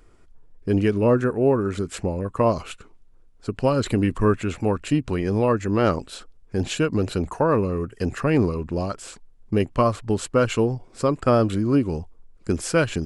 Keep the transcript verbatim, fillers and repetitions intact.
and get larger orders at smaller cost. Supplies can be purchased more cheaply in large amounts, and shipments in carload and trainload lots make possible special, sometimes illegal, concessions